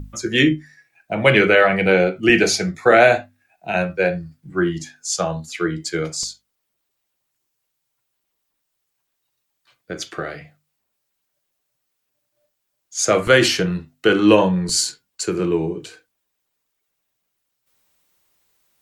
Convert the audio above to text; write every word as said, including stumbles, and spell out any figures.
of you. And when you're there, I'm going to lead us in prayer and then read Psalm three to us. Let's pray. Salvation belongs to the Lord.